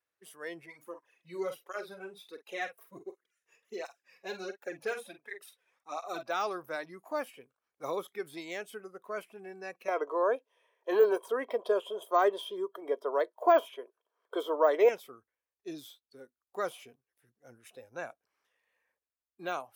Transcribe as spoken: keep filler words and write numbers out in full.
ranging from U S presidents to cat food. Yeah, and the contestant picks a, a dollar value question. The host gives the answer to the question in that category, and then the three contestants vie to see who can get the right question, because the right answer is the question, if you understand that. Now,